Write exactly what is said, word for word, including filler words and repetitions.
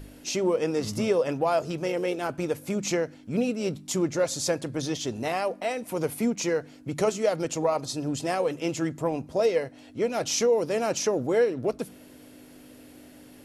she were in this mm-hmm. deal. And while he may or may not be the future, you need to address the center position now and for the future, because you have Mitchell Robinson, who's now an injury-prone player. You're not sure. They're not sure where what the